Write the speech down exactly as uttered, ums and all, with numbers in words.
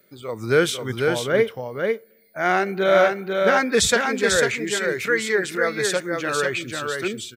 of this, of this with Huawei. And, uh, and uh, then the second, then generation, the second generation, three years we have the second generation systems.